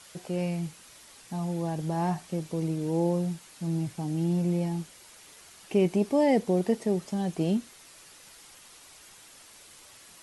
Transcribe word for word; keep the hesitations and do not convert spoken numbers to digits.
que a jugar básquet, voleibol, con mi familia. ¿Qué tipo de deportes te gustan a ti?